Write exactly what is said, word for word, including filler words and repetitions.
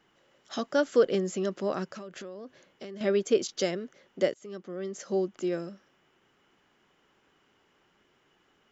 hawker food in Singapore are cultural and heritage gem that Singaporeans hold dear